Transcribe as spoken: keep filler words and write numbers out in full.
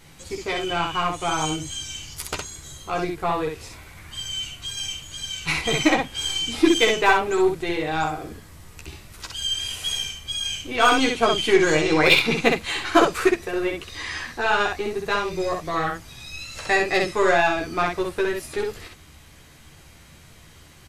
You can uh, have, um, how do you call it? You can download the, um, yeah, on your computer anyway. I'll put the link uh, in the down bar, and, and for uh, Michael Phillips too.